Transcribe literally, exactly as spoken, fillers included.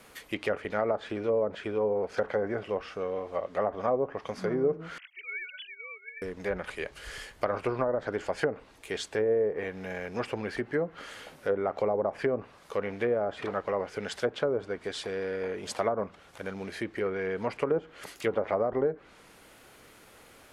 y que al final ha sido, han sido cerca de diez los uh, galardonados, los concedidos de, de energía. Para nosotros es una gran satisfacción que esté en eh, nuestro municipio. Eh, la colaboración con IMDEA ha sido una colaboración estrecha desde que se instalaron en el municipio de Móstoles. Quiero trasladarle